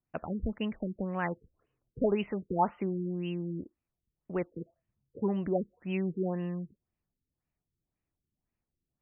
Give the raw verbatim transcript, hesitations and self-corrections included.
I'm thinking something like Police of Bossy with the cumbia fusion.